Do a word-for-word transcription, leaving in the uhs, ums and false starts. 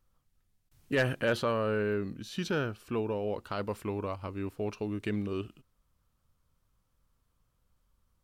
Ja, altså øh, Sita-floater over Kyber-floater har vi jo foretrukket gennem noget